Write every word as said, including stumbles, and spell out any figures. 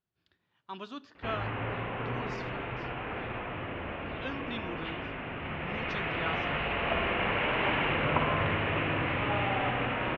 Am văzut că Duhul Sfânt, în primul rând, nu centrează